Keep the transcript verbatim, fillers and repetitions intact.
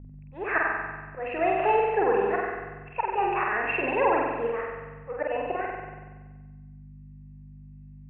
你好，我是 V K 四五零二，上战场是没有问题的，不过人家